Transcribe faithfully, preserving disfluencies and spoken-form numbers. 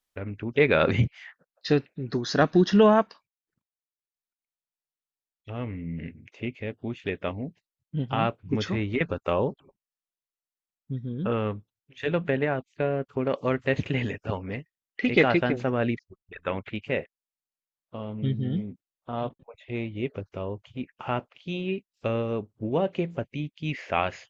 दम टूटेगा अभी। अच्छा, दूसरा पूछ लो आप। हम ठीक है, पूछ लेता हूँ। हम्म हम्म, आप पूछो। मुझे ये बताओ। हम्म। अ, चलो पहले आपका थोड़ा और टेस्ट ले लेता हूँ मैं। ठीक है एक ठीक आसान है। सवाल ही पूछ लेता हूँ, ठीक है। हम्म। अम, आप मुझे ये बताओ कि आपकी अ, बुआ के पति की सास